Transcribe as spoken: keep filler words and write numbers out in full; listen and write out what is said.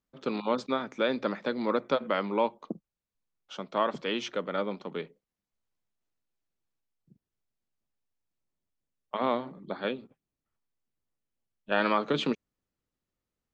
الموازنة هتلاقي انت محتاج مرتب عملاق عشان تعرف تعيش كبني آدم طبيعي. اه ده حقيقي. يعني ما اعتقدش، مش